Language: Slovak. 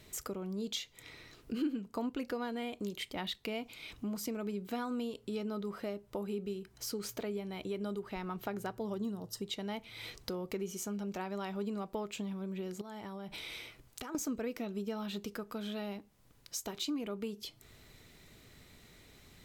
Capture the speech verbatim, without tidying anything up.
skoro nič komplikované, nič ťažké. Musím robiť veľmi jednoduché pohyby, sústredené, jednoduché. Ja mám fakt za pol hodinu odcvičené. To kedysi som tam trávila aj hodinu a pol, čo nehovorím, že je zlé, ale tam som prvýkrát videla, že ty koko, že stačí mi robiť